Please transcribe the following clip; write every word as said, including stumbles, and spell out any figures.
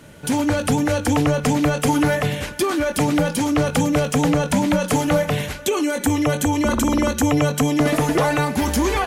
Tunywe tunywe tunywe tunywe tunywe tunywe tunywe tunywe tunywe tunywe tunywe tunywe tunywe tunywe tunywe tunywe tunywe tunywe wanangu tunywe